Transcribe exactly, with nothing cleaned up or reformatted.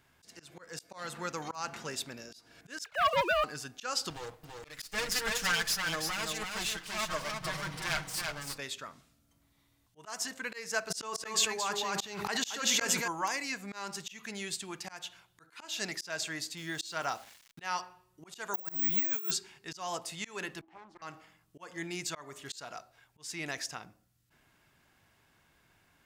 is where, as far as where the rod placement is. This is adjustable. It extends and retracts and allows you to place your cowbell at different depths on the bass drum. Well, that's it for today's episode. Thanks, Thanks for, watching. for watching. I just showed I just you guys showed a variety of mounts that you can use to attach percussion accessories to your setup. Now, whichever one you use is all up to you, and it depends on what your needs are with your setup. We'll see you next time.